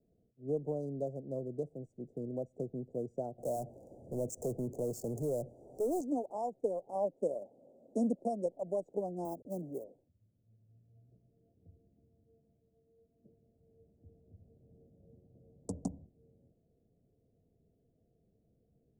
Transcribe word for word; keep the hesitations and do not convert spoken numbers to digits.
Your brain doesn't know the difference between what's taking place out there and what's taking place in here. There is no out there, out there, independent of what's going on in here.